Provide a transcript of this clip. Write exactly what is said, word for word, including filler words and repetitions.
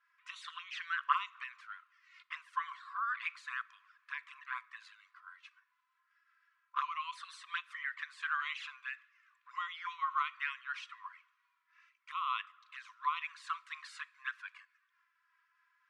disillusionment I've been through. And from her example, that can act as an encouragement. I would also submit for your consideration that where you are right now in your story, God is writing something significant.